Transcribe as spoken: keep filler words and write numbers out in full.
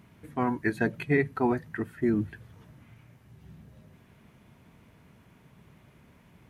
A K-form is a K-covector field.